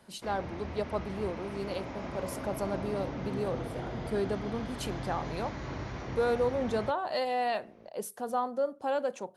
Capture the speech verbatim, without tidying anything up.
işler bulup yapabiliyoruz. Yine ekmek parası kazanabiliyor biliyoruz yani. Köyde bunun hiç imkanı yok. Böyle olunca da e, es- kazandığın para da çok